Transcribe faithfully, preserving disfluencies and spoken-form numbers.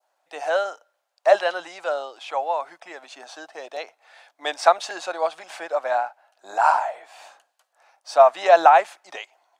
Det havde alt andet lige været sjovere og hyggeligere, hvis I havde siddet her i dag. Men samtidig så er det jo også vildt fedt at være live. Så vi er live i dag.